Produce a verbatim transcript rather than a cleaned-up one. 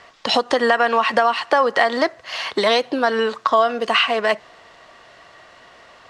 تحط اللبن واحدة واحدة وتقلب لغاية ما القوام بتاعها يبقى